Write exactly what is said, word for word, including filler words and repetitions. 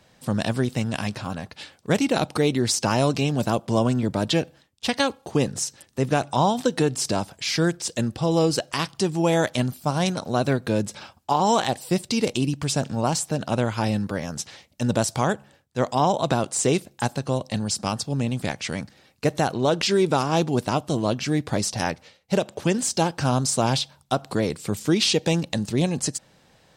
From everything iconic. Ready to upgrade your style game without blowing your budget? Check out Quince. They've got all the good stuff, shirts and polos, activewear, and fine leather goods, all at fifty to eighty percent less than other high-end brands. And the best part? They're all about safe, ethical, and responsible manufacturing. Get that luxury vibe without the luxury price tag. Hit up quince.com slash upgrade for free shipping and three sixty